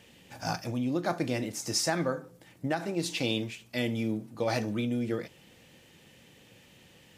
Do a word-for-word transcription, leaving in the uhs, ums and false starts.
Uh, and when you look up again, it's December, nothing has changed, and you go ahead and renew your